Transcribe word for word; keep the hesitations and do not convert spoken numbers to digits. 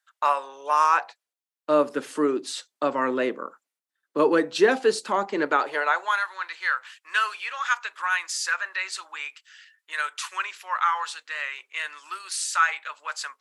a lot of the fruits of our labor. But what Jeff is talking about here, and I want everyone to hear, no, you don't have to grind seven days a week, you know, twenty-four hours a day and lose sight of what's important.